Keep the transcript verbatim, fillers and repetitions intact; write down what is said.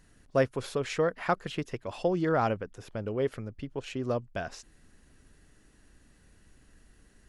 Life was so short, how could she take a whole year out of it to spend away from the people she loved best?